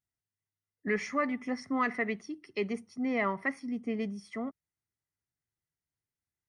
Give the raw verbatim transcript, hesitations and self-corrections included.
Le choix du classement alphabétique est destiné à en faciliter l'édition.